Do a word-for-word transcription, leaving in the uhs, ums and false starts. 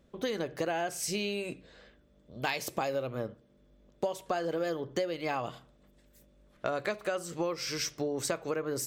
Тъй накрая си най-Спайдърмен. По-Спайдърмен от тебе няма. А, както казах, можеш по всяко време да